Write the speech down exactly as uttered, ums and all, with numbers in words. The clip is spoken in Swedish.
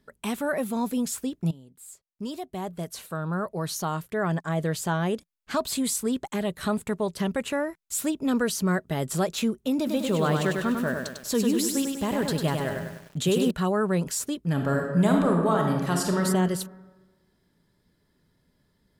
ever-evolving sleep needs. Need a bed that's firmer or softer on either side? Helps you sleep at a comfortable temperature? Sleep Number smart beds let you individualize your comfort, so you sleep better together. J D Power ranks Sleep Number number one in customer satisfaction.